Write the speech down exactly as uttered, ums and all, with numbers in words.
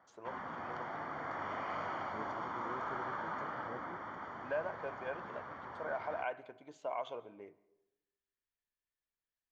بس الموقف في الموقف. لا لا كان بيعرضوا، لا كنت بتفرج على حلقة عادي، كانت بتيجي الساعة عشرة بالليل.